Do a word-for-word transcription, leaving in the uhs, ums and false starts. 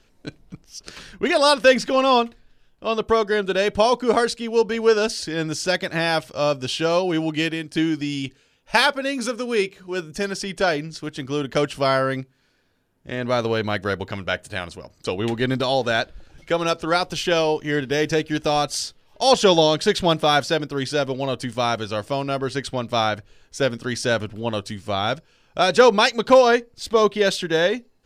We got a lot of things going on on the program today. Paul Kuharsky will be with us in the second half of the show. We will get into the happenings of the week with the Tennessee Titans, which include a coach firing. And, by the way, Mike Vrabel coming back to town as well. So we will get into all that coming up throughout the show here today. Take your thoughts all show long. six one five, seven three seven, one oh two five is our phone number, six one five, seven three seven, one oh two five. Uh, Joe, Mike McCoy spoke yesterday